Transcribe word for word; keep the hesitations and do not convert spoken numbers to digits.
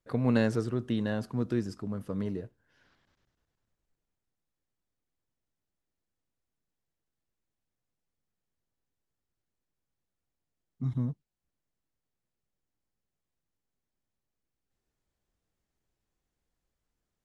como una de esas rutinas, como tú dices, como en familia. Ujú.